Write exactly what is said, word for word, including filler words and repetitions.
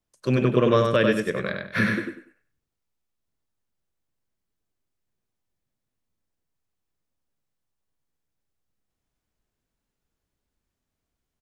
ツッコミどころ満載ですけどね。